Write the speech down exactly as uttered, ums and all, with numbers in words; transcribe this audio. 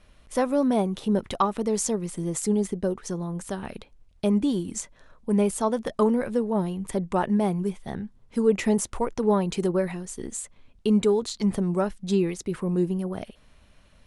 Several men came up to offer their services as soon as the boat was alongside, and these, when they saw that the owner of the wines had brought men with them who would transport the wine to the warehouses, indulged in some rough jeers before moving away.